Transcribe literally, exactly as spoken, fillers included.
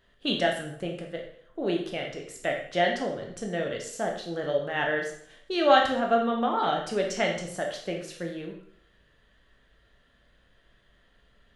He doesn't think of it. We can't expect gentlemen to notice such little matters. You ought to have a mamma to attend to such things for you."